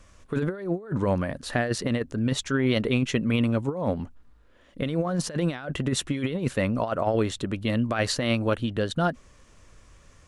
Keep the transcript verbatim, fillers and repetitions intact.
For the very word romance has in it the mystery and ancient meaning of Rome. Anyone setting out to dispute anything ought always to begin by saying what he does not